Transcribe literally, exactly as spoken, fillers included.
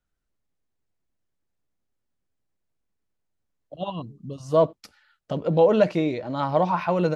اه بالظبط. طب بقول لك ايه، انا هروح احاول